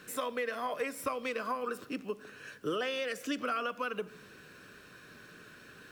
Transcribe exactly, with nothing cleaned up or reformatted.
So many, it's so many homeless people laying and sleeping all up under the